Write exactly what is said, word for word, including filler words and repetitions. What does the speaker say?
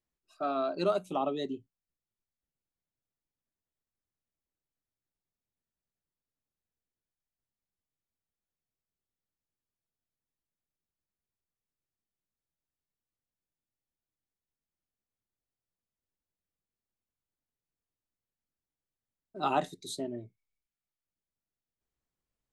فايه رايك في العربيه دي؟ عارف التوسانه يعني.